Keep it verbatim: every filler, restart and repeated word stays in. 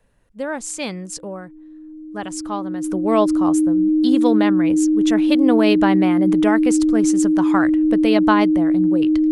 There are sins, or let us call them as the world calls them, evil memories, which are hidden away by man in the darkest places of the heart, but they abide there and wait.